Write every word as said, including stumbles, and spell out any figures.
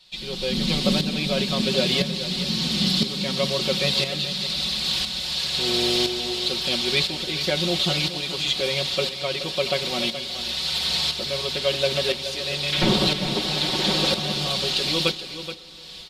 मुश्किल होता है क्योंकि हमें पता नहीं चलता कि गाड़ी कहाँ पे जा रही है जा रही है तो कैमरा मोड करते हैं चैन में, तो चलते हैं हम इसको एक साइड में उठाने की पूरी कोशिश करेंगे, गाड़ी को पलटा करवाने की। पलटा करवाते गाड़ी लगना चाहिए, नहीं नहीं नहीं हाँ भाई चलिए बच चलिए बच